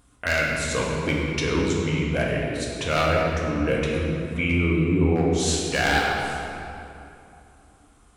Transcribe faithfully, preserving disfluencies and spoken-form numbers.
And something tells me that it's time to let him feel your staff.